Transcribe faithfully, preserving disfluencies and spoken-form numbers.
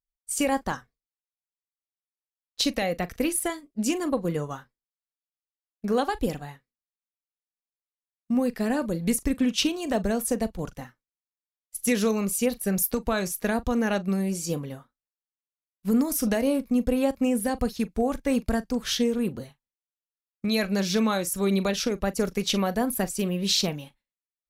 Сирота. Читает актриса Дина Бабулева. Глава первая. Мой корабль без приключений добрался до порта. С тяжелым сердцем ступаю с трапа на родную землю. В нос ударяют неприятные запахи порта и протухшей рыбы. Нервно сжимаю свой небольшой потертый чемодан со всеми вещами.